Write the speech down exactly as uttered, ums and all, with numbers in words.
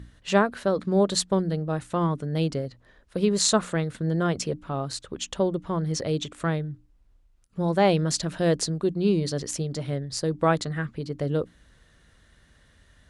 Jacques felt more desponding by far than they did, for he was suffering from the night he had passed, which told upon his aged frame, while they must have heard some good news, as it seemed to him, so bright and happy did they look.